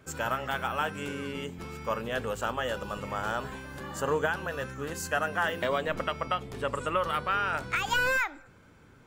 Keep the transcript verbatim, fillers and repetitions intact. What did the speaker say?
Sekarang kakak lagi. Skornya dua sama ya teman-teman. Seru kan main Net Quiz? Sekarang kak ini hewannya petak-petak bisa bertelur apa? Ayam.